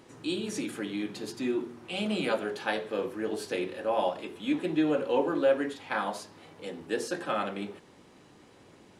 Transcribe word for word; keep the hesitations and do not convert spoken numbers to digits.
easy for you to do any other type of real estate at all. If you can do an over-leveraged house in this economy,